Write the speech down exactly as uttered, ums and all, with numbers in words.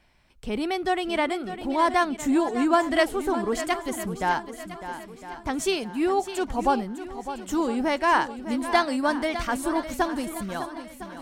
게리맨더링이라는 공화당 주요 의원들의 소송으로 시작됐습니다. 당시 뉴욕주 법원은 주 의회가 민주당 의원들 다수로 구성돼 있으며